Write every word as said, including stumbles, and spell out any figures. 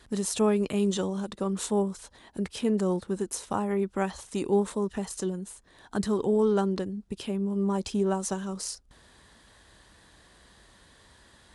The destroying angel had gone forth and kindled with its fiery breath the awful pestilence, until all London became one mighty Lazar house.